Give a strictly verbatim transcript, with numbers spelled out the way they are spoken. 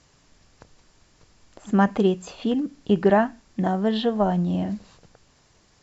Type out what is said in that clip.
смотреть фильм игра на выживание